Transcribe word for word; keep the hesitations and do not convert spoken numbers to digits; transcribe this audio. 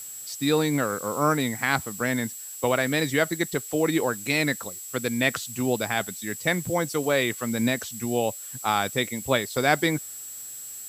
stealing or, or earning half of Brandon's. But what I meant is you have to get to forty organically for the next duel to happen. So you're ten points away from the next duel uh, taking place. So that being